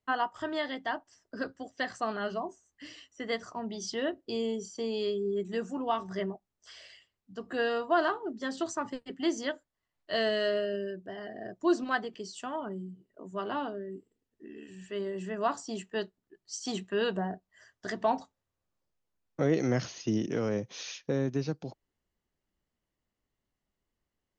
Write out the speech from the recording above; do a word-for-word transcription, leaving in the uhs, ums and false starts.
Ah, la première étape pour faire son agence, c'est d'être ambitieux et c'est de le vouloir vraiment. Donc euh, voilà, bien sûr, ça me fait plaisir. Euh, ben, pose-moi des questions et voilà, euh, je vais, je vais voir si je peux, si je peux ben, te répondre. Oui, merci. Ouais. Euh, déjà pour